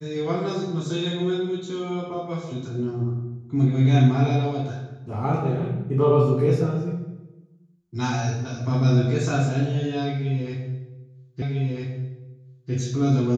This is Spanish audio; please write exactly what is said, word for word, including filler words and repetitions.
Eh, igual no, no soy de comer mucho papas fritas, no. Como que me quedan mal a la guata. Ah, real. ¿Y papas duquesas así? Nada, las papas duquesas hace años ya que, ya que explota,